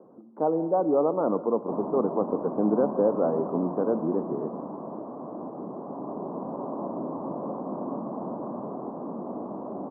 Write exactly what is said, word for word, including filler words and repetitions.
Il calendario alla mano, però, professore, qua tocca scendere a terra e cominciare a dire che...